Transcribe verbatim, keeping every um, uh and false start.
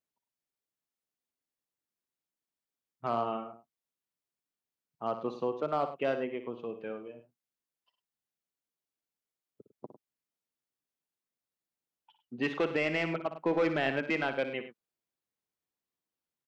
हाँ। हाँ तो सोचो ना आप क्या देके खुश होते होगे। जिसको देने में आपको कोई मेहनत ही ना करनी।